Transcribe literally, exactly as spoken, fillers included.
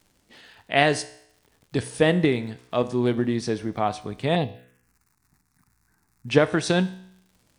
as defending of the liberties as we possibly can. Jefferson